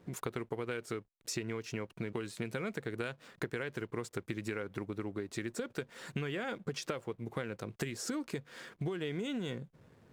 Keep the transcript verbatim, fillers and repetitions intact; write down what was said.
в которую попадаются все не очень опытные пользователи интернета, когда копирайтеры просто передирают друг у друга эти рецепты. Но я, почитав вот буквально там три ссылки, более-менее